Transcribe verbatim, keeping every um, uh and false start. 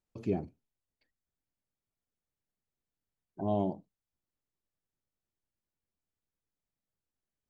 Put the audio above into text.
يعني. اه